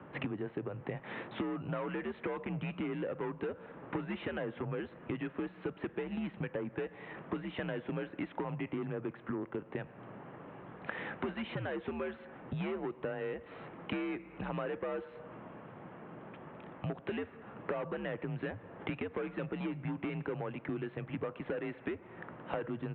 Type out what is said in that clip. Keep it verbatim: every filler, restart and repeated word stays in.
इसकी वजह से बनते हैं। So now let us talk in detail about the position isomers. ये जो फर्स्ट सबसे पहली इसमें टाइप है पोजीशन आइसोमर्स, इसको हम डिटेल में अब एक्सप्लोर करते हैं। पोजीशन आइसोमर्स ये होता है कि हमारे पास मुख्तलिफ कार्बन एटम्स हैं, ठीक है। फॉर एग्जांपल ये एक ब्यूटेन का मॉलिक्यूल है सिंपली, बाकी सारे इस पे हाइड्रोजन